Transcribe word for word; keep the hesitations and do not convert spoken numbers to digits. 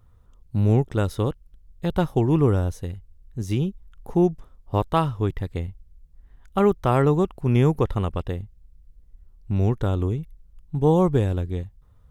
মোৰ ক্লাছত এটা সৰু ল'ৰা আছে যি খুব হতাশ হৈ থাকে আৰু তাৰ লগত কোনেও কথা নাপাতে। মোৰ তালৈ বৰ বেয়া লাগে।